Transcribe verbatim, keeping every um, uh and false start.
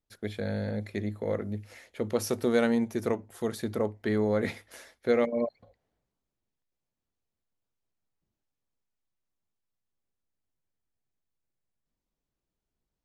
C'è che ricordi. Ci ho passato veramente tro- forse troppe ore, però